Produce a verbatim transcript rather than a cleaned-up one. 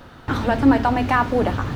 อ้าวแล้วทำไมต้องไม่กล้าพูดอะคะ